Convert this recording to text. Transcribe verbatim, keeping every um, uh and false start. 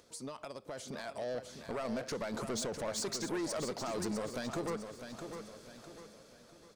It's not out of the question at all around Metro Vancouver so far. Six degrees out of the clouds in North Vancouver.